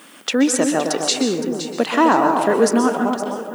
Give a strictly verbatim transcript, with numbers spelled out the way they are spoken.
Teresa felt it too, but how, for it was not audible.